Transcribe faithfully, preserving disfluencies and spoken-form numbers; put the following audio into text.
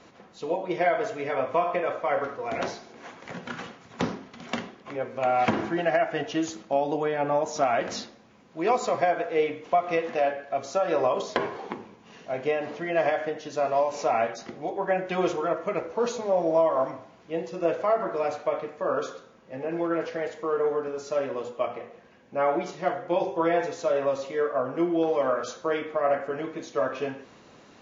So what we have is we have a bucket of fiberglass. We have uh, three and a half inches all the way on all sides. We also have a bucket that of cellulose. Again, three and a half inches on all sides. What we're going to do is we're going to put a personal alarm into the fiberglass bucket first, and then we're going to transfer it over to the cellulose bucket. Now we have both brands of cellulose here, our New Wool or our spray product for new construction.